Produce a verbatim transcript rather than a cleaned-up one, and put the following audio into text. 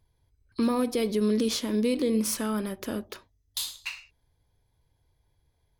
Moja jumlisha mbili ni sawa na tatu.